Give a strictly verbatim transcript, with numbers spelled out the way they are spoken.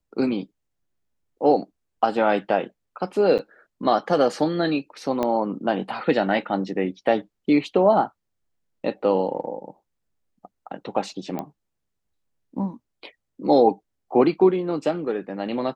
海を味わいたい。かつ、まあ、ただそんなに、その、何、タフじゃない感じで行きたいっていう人は、えっと、あれ、渡嘉敷島。うん。もう、ゴリゴリのジャングルで何もな